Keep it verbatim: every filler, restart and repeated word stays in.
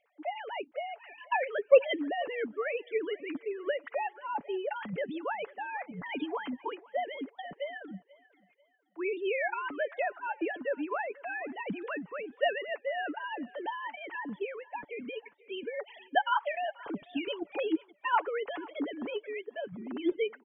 Now like this, first let's take another break. You're listening to Let's Craft Coffee on W I X R ninety-one point seven F M. We're here on Let's Craft Coffee on W I X R ninety-one point seven F M. I'm Sanaa, and I'm here with Doctor Nick Seaver, the author of Computing Taste, Algorithms, and the Makers of Music